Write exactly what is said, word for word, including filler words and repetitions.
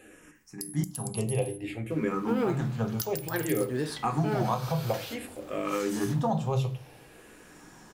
C'est des pays qui ont gagné la Ligue des Champions, mais un nombre incalculable de fois. Et puis, ouais, euh, avant qu'on raconte leurs chiffres, euh, il y a du temps, tu vois, surtout.